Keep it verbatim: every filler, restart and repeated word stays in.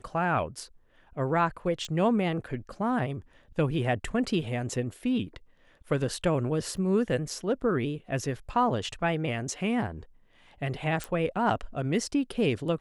clouds, a rock which no man could climb, though he had twenty hands and feet, for the stone was smooth and slippery as if polished by man's hand, and halfway up a misty cave looked